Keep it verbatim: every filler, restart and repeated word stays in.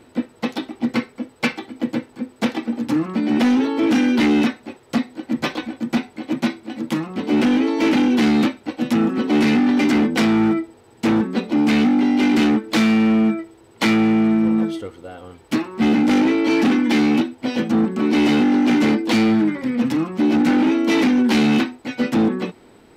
Stroke for that one.